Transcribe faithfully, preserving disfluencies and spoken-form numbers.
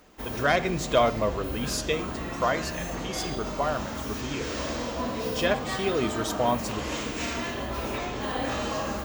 The Dragon's Dogma release date, price, and P C requirements revealed. Jeff Keighley's response to the